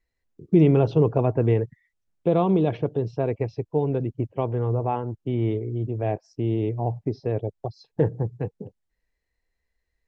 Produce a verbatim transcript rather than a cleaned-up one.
Quindi me la sono cavata bene. Però mi lascia pensare che a seconda di chi trovino davanti i diversi officer, poss-